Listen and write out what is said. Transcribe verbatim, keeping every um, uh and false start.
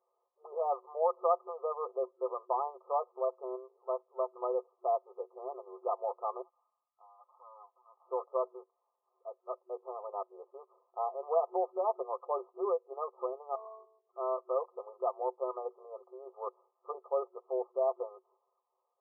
We have more trucks than we've ever, they've, they've been buying trucks left and, left, left and right as fast as they can, and we've got more coming. Uh, so, short trucks is uh, apparently not the issue. Uh, and we're at full staffing, we're close to it, you know, training up uh, folks, and we've got more paramedics and E M Ts. We're pretty close to full staffing